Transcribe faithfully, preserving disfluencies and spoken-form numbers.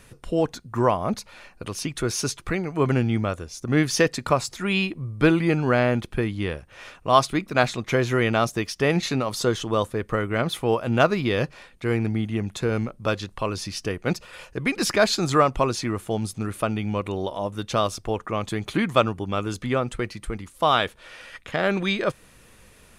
support grant that will seek to assist pregnant women and new mothers. The move is set to cost three billion rand per year. Last week, the National Treasury announced the extension of social welfare programs for another year during the medium-term budget policy statement. There have been discussions around policy reforms in the refunding model of the child support grant to include vulnerable mothers beyond twenty twenty-five. Can we